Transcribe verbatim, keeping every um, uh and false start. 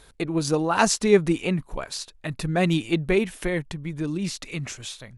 It was the last day of the inquest, and to many it bade fair to be the least interesting.